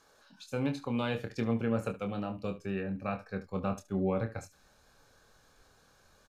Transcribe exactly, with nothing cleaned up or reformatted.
Și te admit cum noi, efectiv, în prima săptămână am tot intrat, cred că o dată pe oră, ca să